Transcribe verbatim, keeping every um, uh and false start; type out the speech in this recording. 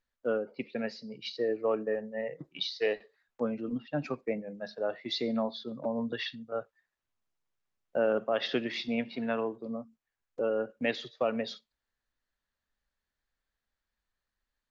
e, tiplemesini, işte rollerini, işte oyunculuğunu falan çok beğeniyorum. Mesela Hüseyin olsun, onun dışında e, başta düşüneyim kimler olduğunu. E, Mesut var, Mesut